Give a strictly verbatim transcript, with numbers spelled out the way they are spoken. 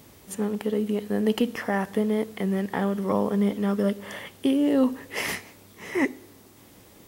It's not a good idea. And then they get trapped in it, and then I would roll in it, and I'll be like, ew.